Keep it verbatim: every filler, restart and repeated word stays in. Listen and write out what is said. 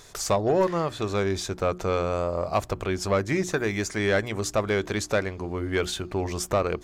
салона, все зависит от э, автопроизводителя. Если они выставляют рестайлинговую версию, то уже старая